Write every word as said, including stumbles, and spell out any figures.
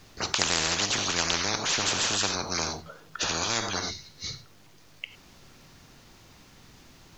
Quel est l'avis du Gouvernement sur ce sous-amendement ? Favorable.